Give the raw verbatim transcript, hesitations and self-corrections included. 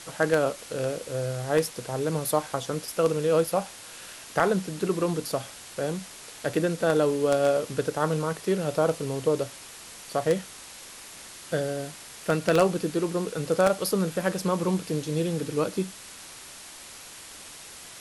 حاجة عايز تتعلمها صح عشان تستخدم ال إيه آي صح، اتعلم تديله برومبت صح، فاهم؟ اكيد انت لو بتتعامل معاه كتير هتعرف الموضوع ده، صحيح؟ آه فانت لو بتديله برومبت، انت تعرف اصلا ان في حاجة اسمها برومبت انجينيرنج دلوقتي؟